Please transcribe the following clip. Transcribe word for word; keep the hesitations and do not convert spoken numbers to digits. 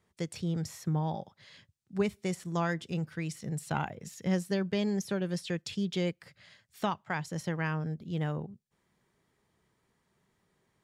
the team small with this large increase in size? Has there been sort of a strategic thought process around, you know,